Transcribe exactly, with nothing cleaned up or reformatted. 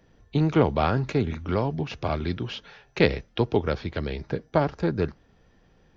Ingloba anche il globus pallidus che è topograficamente parte del